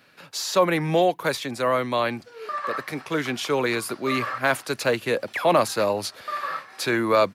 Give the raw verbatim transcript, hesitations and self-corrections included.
So many more questions in our own mind, but the conclusion surely is that we have to take it upon ourselves to uh,